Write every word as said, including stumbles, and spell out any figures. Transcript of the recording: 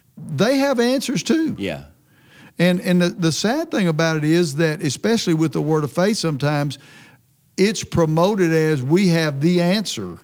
they have answers too. Yeah. And and the, the sad thing about it is that, especially with the Word of Faith, sometimes it's promoted as we have the answer.